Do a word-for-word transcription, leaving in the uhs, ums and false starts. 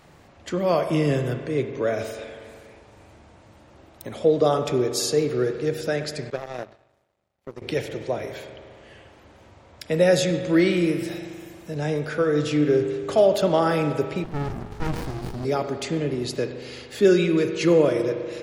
Draw in a big breath and hold on to it, savor it, give thanks to God for the gift of life. And as you breathe, then I encourage you to call to mind the people and the opportunities that fill you with joy, that